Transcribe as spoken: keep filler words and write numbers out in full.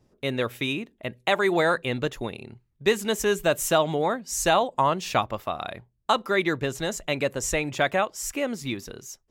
in their feed, and everywhere in between. Businesses that sell more sell on Shopify. Upgrade your business and get the same checkout Skims uses.